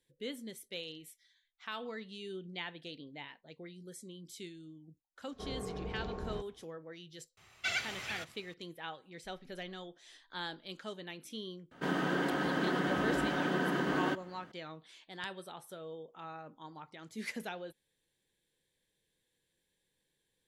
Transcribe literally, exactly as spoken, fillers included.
business space, how were you navigating that? Like, were you listening to coaches? Did you have a coach, or were you just kind of trying to figure things out yourself? Because I know um, in COVID nineteen, in the diversity audience, we were all on lockdown, and I was also um, on lockdown too, because I was